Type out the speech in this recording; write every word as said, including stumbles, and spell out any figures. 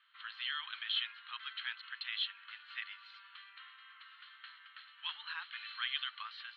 for zero-emissions public transportation in cities. What will happen if regular buses